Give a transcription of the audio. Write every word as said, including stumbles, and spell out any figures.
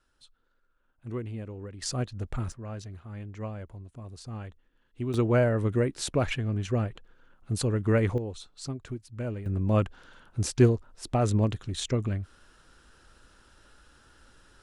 and when he had already sighted the path rising high and dry upon the farther side, he was aware of a great splashing on his right, and saw a grey horse sunk to its belly in the mud and still spasmodically struggling.